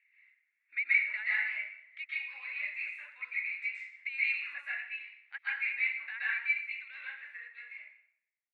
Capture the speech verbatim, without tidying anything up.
ਮੈਨੂੰ ਡਰ ਹੈ ਕਿ ਕੋਰੀਅਰ ਦੀ ਸਪੁਰਦਗੀ ਵਿੱਚ ਦੇਰੀ ਹੋ ਸਕਦੀ ਹੈ ਅਤੇ ਮੈਨੂੰ ਪੈਕੇਜ ਦੀ ਤੁਰੰਤ ਜ਼ਰੂਰਤ ਹੈ।